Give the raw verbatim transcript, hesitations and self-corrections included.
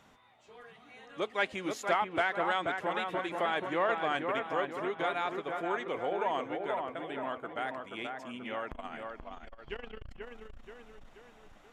Looked like he was Looked stopped like he was back stopped around back the twenty, twenty-five yard line, but he broke through, got out to the forty, but hold on, we've got a penalty marker back at the eighteen yard line.